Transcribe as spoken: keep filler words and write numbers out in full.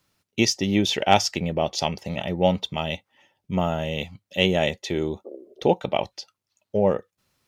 is the user asking about something I want my my A I to talk about? Or